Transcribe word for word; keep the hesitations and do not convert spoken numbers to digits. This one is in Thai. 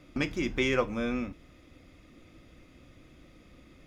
ไม่กี่ปีหรอกมึง